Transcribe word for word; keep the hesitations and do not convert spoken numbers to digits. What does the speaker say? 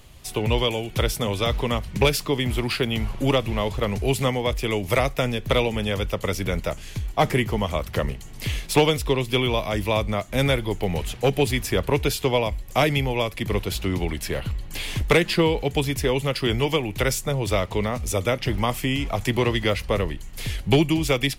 S tou novelou trestného zákona, bleskovým zrušením Úradu na ochranu oznamovateľov, vrátane prelomenia veta prezidenta a kríkom a hádkami. Slovensko rozdelila aj vládna energopomoc. Opozícia protestovala, aj mimovládky protestujú v uliciach. Prečo opozícia označuje novelu trestného zákona za darček mafii a Tiborovi Gašparovi? Budú za diskusiu